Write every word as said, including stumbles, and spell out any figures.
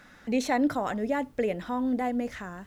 ดิฉันขออนุญาตเปลี่ยนห้องได้ไหมคะ